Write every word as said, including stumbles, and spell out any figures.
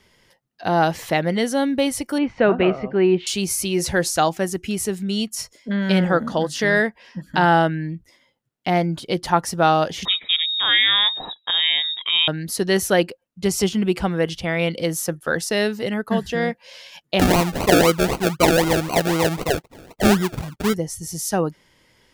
uh, feminism, basically. So oh. basically, she sees herself as a piece of meat mm-hmm. in her culture. Mm-hmm. Um, and it talks about... She, um, so this, like, decision to become a vegetarian is subversive in her culture. Mm-hmm. And then so this rebellion, everyone's like, oh, you can't do this. This is so...